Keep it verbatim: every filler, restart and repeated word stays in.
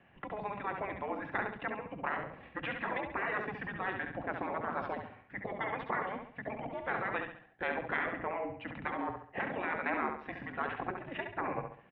Eu estou usando aqui no iPhone doze, esse cara aqui é muito bravo. Eu tive que aumentar a sensibilidade dele, porque essa nova atualização ficou, pelo menos para mim, ficou um pouquinho pesada aí é, no carro. Então eu tive que dar uma regulada, né, na sensibilidade, ficou daquele jeitão, mano.